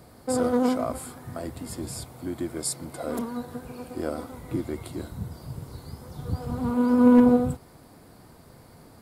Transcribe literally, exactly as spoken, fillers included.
So, Schaf, ei, dieses blöde Wespenteil. Ja, geh weg hier.